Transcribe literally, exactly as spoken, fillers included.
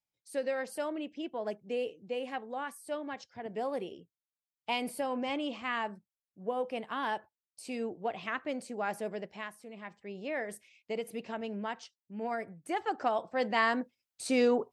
So there are so many people, like they, they have lost so much credibility. And so many have woken up to what happened to us over the past two and a half, three years, that it's becoming much more difficult for them to